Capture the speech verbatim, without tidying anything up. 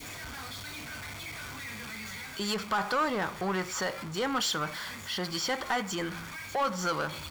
Евпатория, улица Демышева, шестьдесят один. Отзывы.